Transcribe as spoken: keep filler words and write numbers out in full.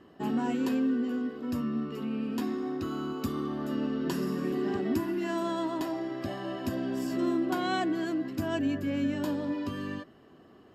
남아있는 꿈들이 눈을 감으며 수많은 별이 되어